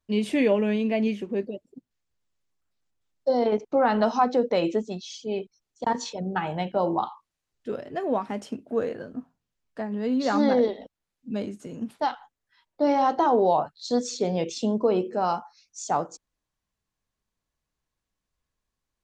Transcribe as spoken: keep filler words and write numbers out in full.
你去游轮应该你只会更对，不然的话就得自己去加钱买那个网。对，那个网还挺贵的呢，感觉一两百是美金。的，对啊，但我之前有听过一个小